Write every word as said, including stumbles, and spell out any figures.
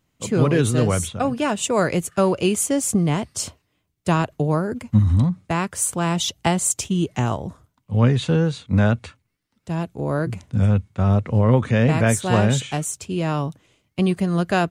Two what Oasis. Is the website? Oh, yeah, sure. It's oasisnet dot org mm-hmm. backslash S T L. oasisnet dot org. Dot, dot org. Okay, backslash, backslash S T L. And you can look up